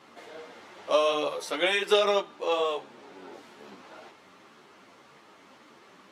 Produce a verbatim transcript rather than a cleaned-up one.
सगळे जर